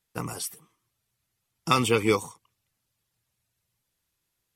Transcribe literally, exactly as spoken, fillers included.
demezdim. Ancak yok.